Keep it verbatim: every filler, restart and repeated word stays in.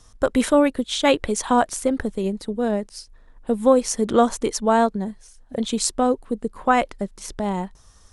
But before he could shape his heart's sympathy into words, her voice had lost its wildness, and she spoke with the quiet of despair.